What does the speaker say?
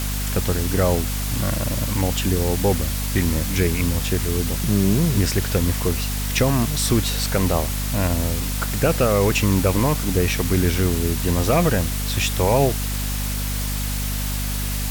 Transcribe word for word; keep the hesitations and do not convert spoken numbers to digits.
который играл э, молчаливого Боба в фильме «Джей и молчаливый Боб», mm-hmm. если кто не в курсе. В чем суть скандала? Э, когда-то очень давно, когда еще были живы динозавры, существовал